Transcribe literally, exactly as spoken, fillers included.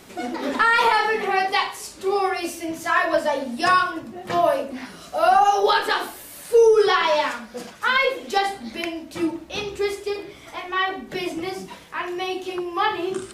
I haven't heard that story since I was a young boy. Oh, what a fool I am. I've just been too interested in my business and making money